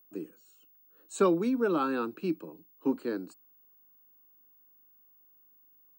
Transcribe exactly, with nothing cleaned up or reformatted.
this. So we rely on people who can